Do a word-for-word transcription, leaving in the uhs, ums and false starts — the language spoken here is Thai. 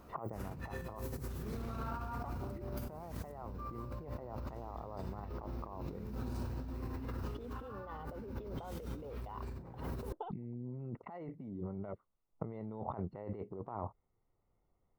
ชอบจังนะแต่ก็ใช่ขยำกินที่ขยำขยำอร่อยมากกรอบๆเลยพี่กินนะแต่พี่กินตอนเด็กๆอ่ะอืมใช่สิมันแบบเมนูขวัญใจเด็กหรือเปล่า